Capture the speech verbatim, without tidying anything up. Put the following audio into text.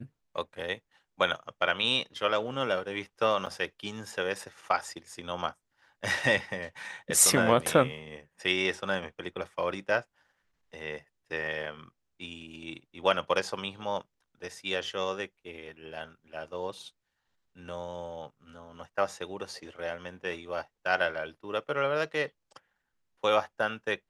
Ok. Bueno, para mí, yo la uno la habré visto, no sé, quince veces fácil, si no más. Es Sí, un una de montón. mis, sí, es una de mis películas favoritas. Este, y, y bueno, por eso mismo decía yo de que la, la dos no, no, no estaba seguro si realmente iba a estar a la altura, pero la verdad que fue bastante